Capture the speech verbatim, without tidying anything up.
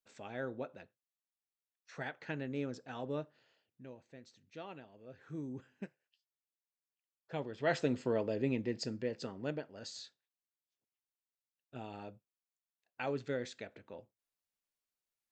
Fire. What the crap kind of name is Alba? No offense to John Alba, who covers wrestling for a living and did some bits on Limitless. Uh, I was very skeptical.